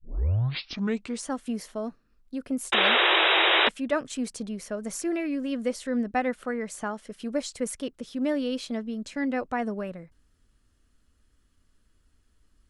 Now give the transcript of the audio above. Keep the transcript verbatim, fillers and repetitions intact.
To make yourself useful, you can stay. If you don't choose to do so, the sooner you leave this room, the better for yourself if you wish to escape the humiliation of being turned out by the waiter.